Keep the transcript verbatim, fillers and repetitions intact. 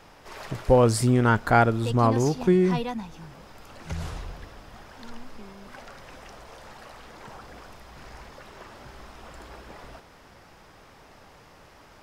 o pozinho na cara dos malucos e...